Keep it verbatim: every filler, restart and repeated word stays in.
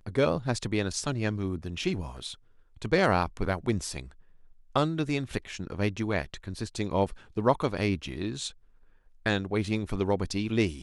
A girl has to be in a sunnier mood than she was, to bear up without wincing, under the infliction of a duet consisting of The Rock of Ages and Waiting for the Robert E. Lee.